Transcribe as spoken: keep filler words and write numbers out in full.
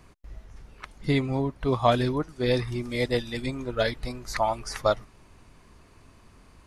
He moved to Hollywood, where he made a living writing songs for